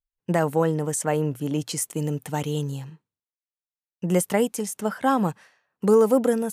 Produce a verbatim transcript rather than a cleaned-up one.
довольного своим величественным творением. Для строительства храма было выбрано